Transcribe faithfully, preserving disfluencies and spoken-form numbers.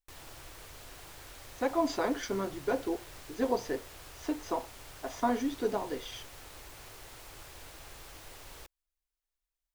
cinquante-cinq chemin du Bateau, zéro sept, sept cents à Saint-Just-d'Ardèche